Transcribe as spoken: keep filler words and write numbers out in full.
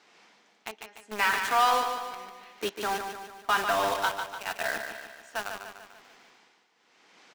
I guess, natural. They don't bundle up together. So